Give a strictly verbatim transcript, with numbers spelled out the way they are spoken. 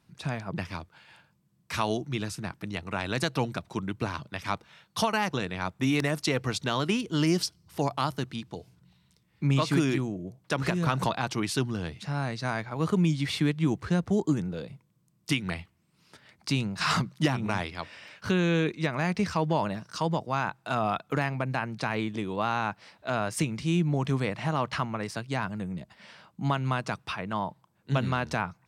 ใช่ครับนะครับเขามีลักษณะเป็นอย่างไรและจะตรงกับคุณหรือเปล่านะครับข้อแรกเลยนะครับ the อี เอ็น เอฟ เจ personality lives for other people มีชีวิตอยู่จำกัดความของ altruism เลยใช่ใช่ครับก็คือมีชีวิตอยู่เพื่อผู้อื่นเลยจริงไหมจริงครับอย่างไรครับคืออย่างแรกที่เขาบอกเนี่ยเขาบอกว่าแรงบันดาลใจหรือว่าสิ่งที่ motivate ให้เราทำอะไรสักอย่างหนึ่งเนี่ยมันมาจากภายนอกมันมาจาก